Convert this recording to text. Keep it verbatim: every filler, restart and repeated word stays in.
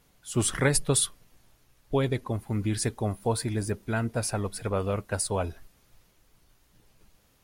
Sus restos puede confundirse con fósiles de plantas al observador casual.